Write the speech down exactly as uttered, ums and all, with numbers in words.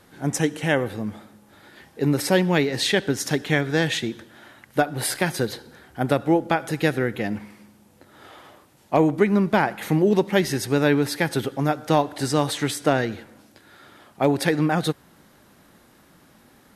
and take care of them, in the same way as shepherds take care of their sheep that were scattered and are brought back together again. I will bring them back from all the places where they were scattered on that dark, disastrous day. I will take them out of